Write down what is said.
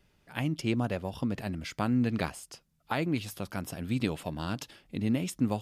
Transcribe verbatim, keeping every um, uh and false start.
Ein Thema der Woche mit einem spannenden Gast. Eigentlich ist das Ganze ein Videoformat. In den nächsten Wochen